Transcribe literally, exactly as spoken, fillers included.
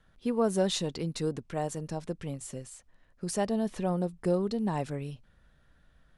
He was ushered into the presence of the princess, who sat on a throne of gold and ivory.